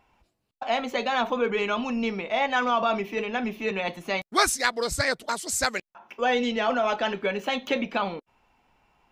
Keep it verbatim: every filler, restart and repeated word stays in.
Eh me say Ghana for bebre no mu nni me. Eh na no aba me fie no na me fie no ete sen. Wasi abro say to aso seven. Why ni ni a una waka no kura ni san ke bi ka ho.